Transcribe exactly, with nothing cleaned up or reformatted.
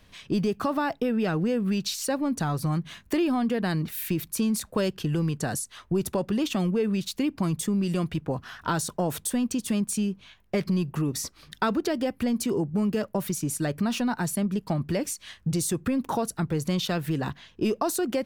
E dey cover area wey reach seven thousand three hundred fifteen square kilometers with population wey reach three point two million people as of twenty twenty ethnic groups. Abuja get plenty ogbonge offices like National Assembly Complex, the Supreme Court and Presidential Villa. E also get